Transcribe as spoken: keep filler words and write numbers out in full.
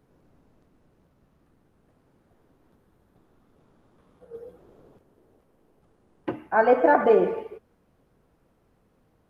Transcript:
A letra B.